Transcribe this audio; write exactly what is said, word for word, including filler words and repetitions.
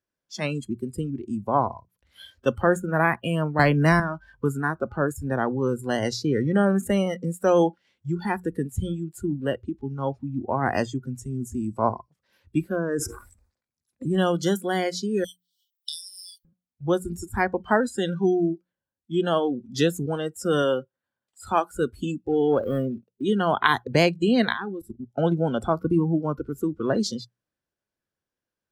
change. We continue to evolve. The person that I am right now was not the person that I was last year. You know what I'm saying? And so you have to continue to let people know who you are as you continue to evolve. Because, you know, just last year wasn't the type of person who, you know, just wanted to talk to people. And, you know, I back then I was only wanting to talk to people who want to pursue relationships.